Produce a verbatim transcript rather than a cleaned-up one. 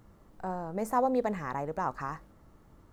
เอ่อไม่ทราบว่ามีปัญหาอะไรหรือเปล่าคะ